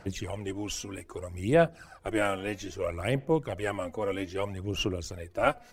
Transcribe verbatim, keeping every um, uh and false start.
leggi omnibus sull'economia, abbiamo leggi sulla Limpoc, abbiamo ancora leggi omnibus sulla sanità,